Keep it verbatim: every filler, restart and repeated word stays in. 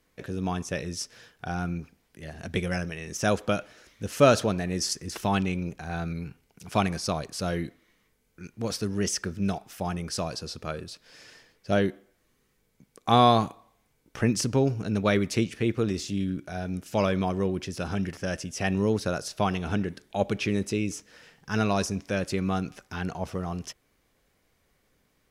because the mindset is um, yeah a bigger element in itself. But the first one then is is finding um, finding a site. So what's the risk of not finding sites, I suppose? So our principle and the way we teach people is you um, follow my rule, which is a one hundred thirty ten rule. So that's finding one hundred opportunities, analysing thirty a month, and offering on ten.